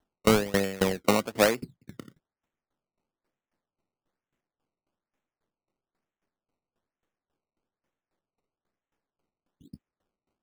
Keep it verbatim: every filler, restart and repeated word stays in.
Eh, ¿Cómo te fue ahí?